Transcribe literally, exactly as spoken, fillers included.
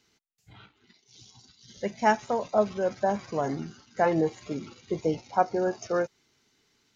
The castle of the Bethlen dynasty is a popular tourist attraction.